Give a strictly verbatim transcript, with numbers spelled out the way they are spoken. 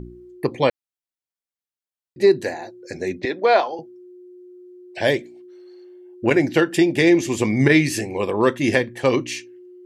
to play. They did that, and they did well. Hey, winning thirteen games was amazing with a rookie head coach